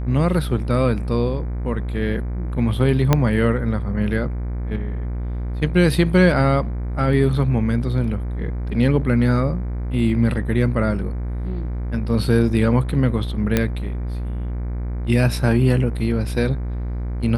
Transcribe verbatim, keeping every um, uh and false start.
No ha resultado del todo porque como soy el hijo mayor en la familia, eh, siempre, siempre ha, ha habido esos momentos en los que tenía algo planeado y me requerían para algo. Mm. Entonces, digamos que me acostumbré a que si ya sabía lo que iba a hacer y no